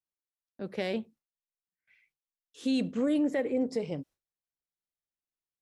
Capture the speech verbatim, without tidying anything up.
okay, he brings that into him.